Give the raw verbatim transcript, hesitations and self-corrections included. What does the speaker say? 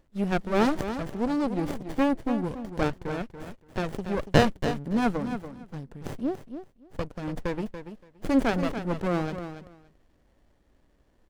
You have lost as little of your spiritual worth, Doctor, as of your earthly benevolence, I perceive, said Clarence Hervey, since I met you abroad.